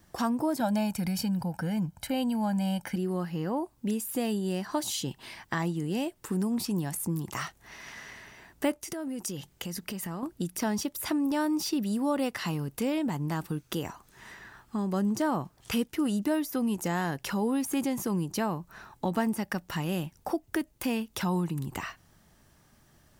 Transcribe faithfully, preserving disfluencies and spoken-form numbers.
광고 전에 들으신 곡은 트웬티원의 그리워해요, 미스에이의 허쉬, 아이유의 분홍신이었습니다. 백투더뮤직 계속해서 이천십삼년 십이월의 가요들 만나볼게요. 어, 먼저 대표 이별송이자 겨울 시즌송이죠. 어반자카파의 코끝의 겨울입니다.